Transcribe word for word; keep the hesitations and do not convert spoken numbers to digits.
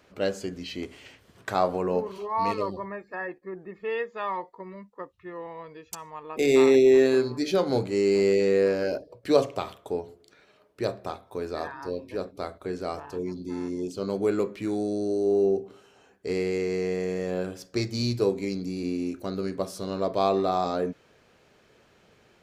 presto e dici, cavolo, Un ruolo meno... come sei, più difesa o comunque più, diciamo, E all'attacco? diciamo che più attacco, più attacco, esatto, più Grande, attacco, esatto, bene, quindi bene. sono quello più eh, spedito, quindi quando mi passano la palla